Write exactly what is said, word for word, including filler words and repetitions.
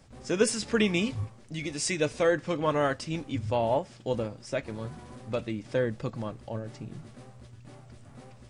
So this is pretty neat. You get to see the third Pokemon on our team evolve. Well, the second one, but the third Pokemon on our team.